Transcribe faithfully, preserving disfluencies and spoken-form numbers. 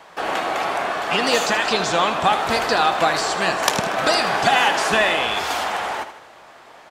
In the attacking zone, puck picked up by Smith. Big pad save.